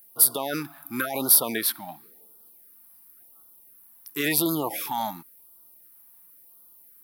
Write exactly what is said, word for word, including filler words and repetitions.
It's done not in Sunday school. It is in your home.